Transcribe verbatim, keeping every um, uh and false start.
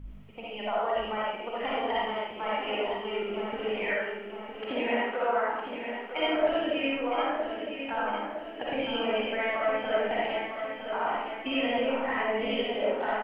thinking about what you might, what kind of event might be able to do here. Can you kind of go over, can you, and for those of you who are um, officially grant writers, uh, even if you don't have an initiative,